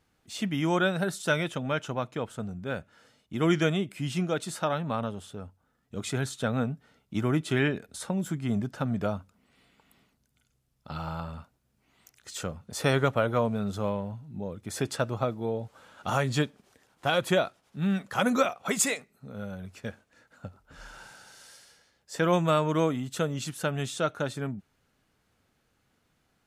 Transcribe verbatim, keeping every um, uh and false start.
십이월엔 헬스장에 정말 저밖에 없었는데 일월이 되니 귀신같이 사람이 많아졌어요. 역시 헬스장은 일월이 제일 성수기인 듯합니다. 아, 그쵸. 새해가 밝아오면서 뭐 이렇게 세차도 하고 아 이제 다이어트야. 음 가는 거야. 화이팅. 네, 이렇게 새로운 마음으로 이천이십삼 년 시작하시는